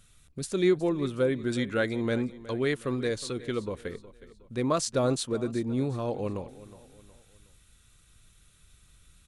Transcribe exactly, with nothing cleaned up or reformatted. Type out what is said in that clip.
Mister Leopold was very busy dragging men away from their circular buffet. They must dance whether they knew how or not.